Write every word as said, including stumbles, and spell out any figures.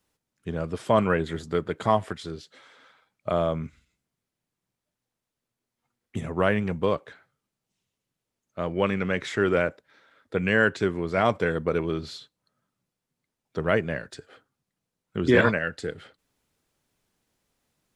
you know, the fundraisers, the the conferences, um, you know, writing a book, uh, wanting to make sure that the narrative was out there, but it was the right narrative. It was yeah. their narrative.